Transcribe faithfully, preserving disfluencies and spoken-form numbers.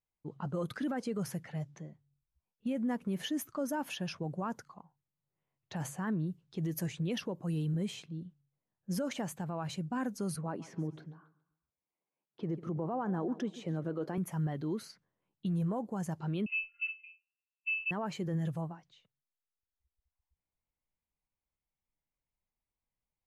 aby odkrywać jego sekrety. Jednak nie wszystko zawsze szło gładko. Czasami, kiedy coś nie szło po jej myśli, Zosia stawała się bardzo zła i smutna. Kiedy próbowała nauczyć się nowego tańca meduz i nie mogła zapamiętać, zaczynała się denerwować.